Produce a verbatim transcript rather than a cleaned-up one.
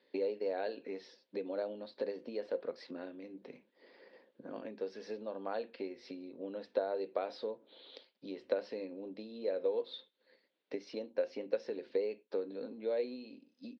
El día ideal es, demora unos tres días aproximadamente, ¿no? Entonces es normal que si uno está de paso y estás en un día, dos, te sientas, sientas el efecto, ¿no? Yo ahí, y,